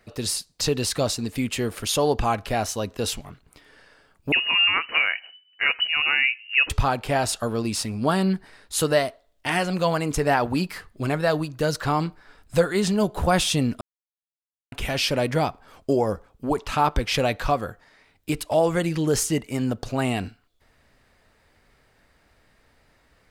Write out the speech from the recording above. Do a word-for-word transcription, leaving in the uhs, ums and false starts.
to discuss in the future for solo podcasts like this one. Podcasts are releasing when, so that as I'm going into that week, whenever that week does come, there is no question of what podcast should I drop or what topic should I cover. It's already listed in the plan.